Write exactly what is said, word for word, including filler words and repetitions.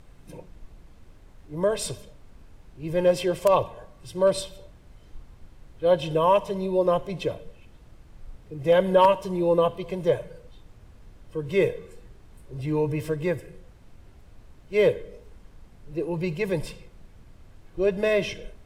Be merciful, even as your Father is merciful. Judge not, and you will not be judged. Condemn not, and you will not be condemned. Forgive, and you will be forgiven. Give, and it will be given to you. Good measure,